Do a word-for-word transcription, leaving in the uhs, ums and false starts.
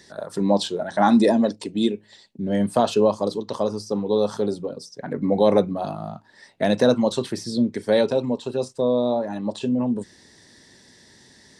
في الماتش ده. انا كان عندي امل كبير انه ما ينفعش بقى خلاص، قلت خلاص اصلا الموضوع ده خلص بقى اصلا يعني بمجرد ما يعني ثلاث ماتشات في السيزون كفايه، وثلاث ماتشات يا اسطى يعني ماتشين منهم